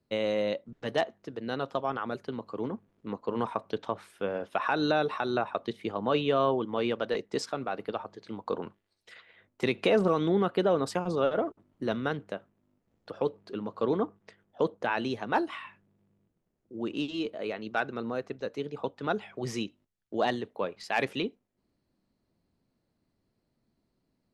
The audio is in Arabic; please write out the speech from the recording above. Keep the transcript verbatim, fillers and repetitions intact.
آه، بدأت بإن أنا طبعا عملت المكرونة. المكرونة حطيتها في في حلة. الحلة حطيت فيها مية، والمية بدأت تسخن. بعد كده حطيت المكرونة. تركاية صغنونة كده ونصيحة صغيرة: لما أنت تحط المكرونة، حط عليها ملح. وإيه يعني، بعد ما المية تبدأ تغلي حط ملح وزيت وقلب كويس. عارف ليه؟